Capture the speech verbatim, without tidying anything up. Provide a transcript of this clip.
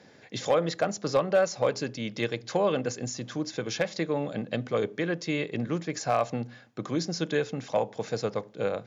Ich freue mich ganz besonders, heute die Direktorin des Instituts für Beschäftigung und Employability in Ludwigshafen begrüßen zu dürfen, Frau Professor Doktor